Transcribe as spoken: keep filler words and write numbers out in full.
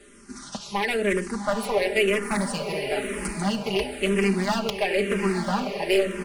மாணவர்களுக்கு பரிசு வழங்க ஏற்பாடு செய்திருந்தார். மைத்திரி எங்களை விழாவுக்கு அழைத்துக் கொண்டுதான் அதே